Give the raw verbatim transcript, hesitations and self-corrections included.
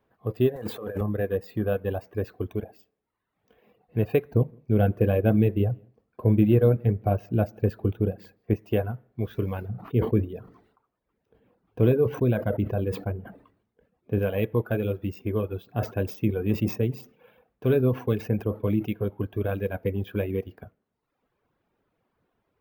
o tiene el sobrenombre de ciudad de las tres culturas. En efecto, durante la Edad Media convivieron en paz las tres culturas, cristiana, musulmana y judía. Toledo fue la capital de España. Desde la época de los visigodos hasta el siglo dieciséis, Toledo fue el centro político y cultural de la península ibérica.